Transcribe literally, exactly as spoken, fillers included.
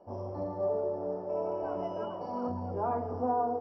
Dark clouds